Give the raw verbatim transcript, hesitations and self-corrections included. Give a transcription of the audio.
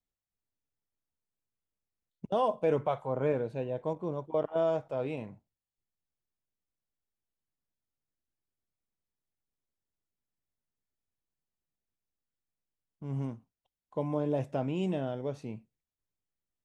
No, pero para correr, o sea, ya con que uno corra está bien. Ujú. Como en la estamina, algo así.